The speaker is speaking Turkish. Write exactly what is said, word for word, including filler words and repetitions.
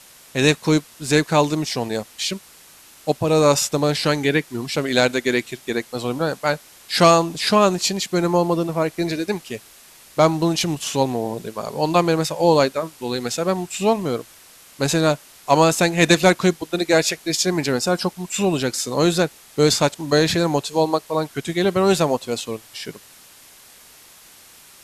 Hedef koyup zevk aldığım için onu yapmışım. O para da aslında bana şu an gerekmiyormuş ama ileride gerekir gerekmez onu bilmiyorum. Ben şu an şu an için hiçbir önemi olmadığını fark edince dedim ki ben bunun için mutsuz olmamalıyım abi. Ondan beri mesela o olaydan dolayı mesela ben mutsuz olmuyorum. Mesela ama sen hedefler koyup bunları gerçekleştiremeyince mesela çok mutsuz olacaksın. O yüzden böyle saçma böyle şeylere motive olmak falan kötü geliyor. Ben o yüzden motive sorunu yaşıyorum.